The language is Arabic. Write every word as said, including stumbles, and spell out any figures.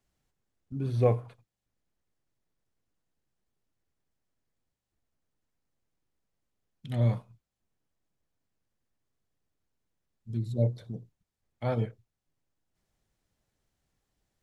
بالظبط. اه بالظبط. ايوه.